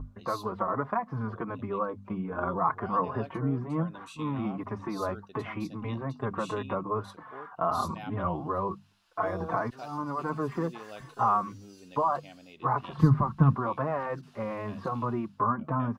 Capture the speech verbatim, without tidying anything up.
Douglas Artifact is just going to be like the uh, Rock and Roll History Museum. You get to see like the sheet music that Frederick Douglass, um, you know, wrote Eye of the Tiger or whatever shit. Um, but Rochester fucked up real bad, and somebody burnt down his